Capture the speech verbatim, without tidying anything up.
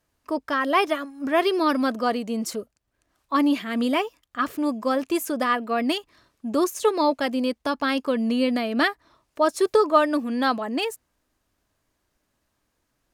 को कारलाई राम्ररी मर्मत गरिदिन्छु अनि हामीलाई आफ्नो गल्ती सुधार गर्ने दोस्रो मौका दिने तपाईँको निर्णयमा पछुतो गर्नुहुन्न भन्ने